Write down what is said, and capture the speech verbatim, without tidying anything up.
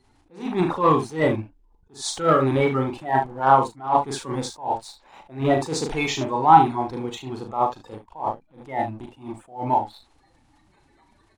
As evening closed in, the stir in the neighboring camp aroused Malchus from his thoughts, and the anticipation of the lion hunt in which he was about to take part again became foremost.